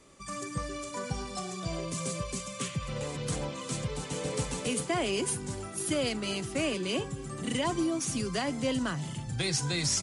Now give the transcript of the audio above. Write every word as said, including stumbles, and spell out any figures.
Esta es C M F L Radio Ciudad del Mar. Desde